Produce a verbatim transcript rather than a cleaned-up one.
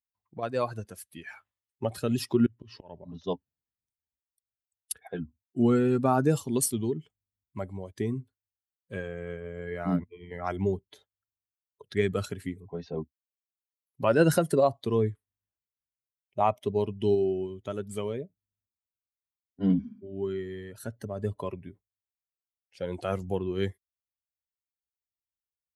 وبعديها واحدة تفتيح، ما تخلّيش كل الpush ورا بعض. بالضبط. حلو. وبعديها خلّصت دول مجموعتين آآ إمم. يعني على الموت، كنت جايب آخري فيهم. كويس أوي. بعدها دخلت بقى على التراي، لعبت برضه تلات زوايا إمم. وخدت بعديها كارديو، عشان أنت عارف برضه إيه